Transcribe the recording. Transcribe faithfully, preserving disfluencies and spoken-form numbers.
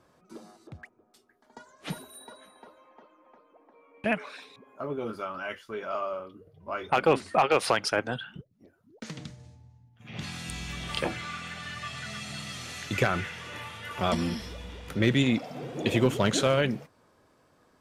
Yeah. I would go zone actually. Uh, like I'll go. I'll go flank side then. Yeah. Okay. You can. Um, maybe if you go flank side,